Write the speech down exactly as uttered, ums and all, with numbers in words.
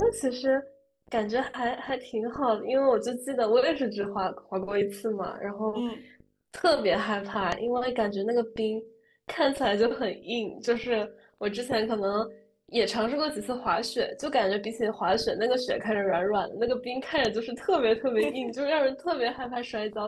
那其实感觉还还挺好的，因为我就记得我也是只滑滑过一次嘛，然后嗯，特别害怕，因为感觉那个冰看起来就很硬，就是我之前可能也尝试过几次滑雪，就感觉比起滑雪那个雪看着软软的，那个冰看着就是特别特别硬，就让人特别害怕摔跤。